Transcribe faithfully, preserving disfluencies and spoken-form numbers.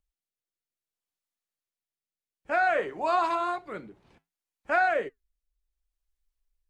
Hey, what happened? Hey!